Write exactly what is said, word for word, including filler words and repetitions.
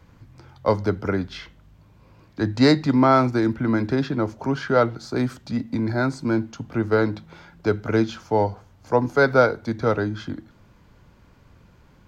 of the bridge. The D A demands the implementation of crucial safety enhancements to prevent the bridge for, from further deterioration.